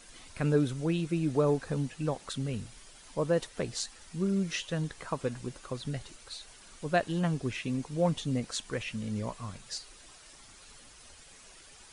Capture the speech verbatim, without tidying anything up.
Can those wavy, well-combed locks mean? Or that face, rouged and covered with cosmetics? Or that languishing, wanton expression in your eyes?